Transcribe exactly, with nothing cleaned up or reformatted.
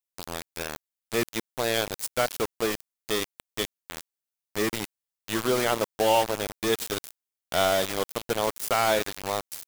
like that. Maybe you plan a special place to take pictures. Maybe you're really on the ball when it dishes, uh, you know, something outside and you want